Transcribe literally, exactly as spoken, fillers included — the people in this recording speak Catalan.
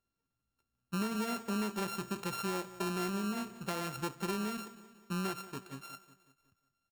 No hi ha una classificació unànime de les doctrines gnòstiques.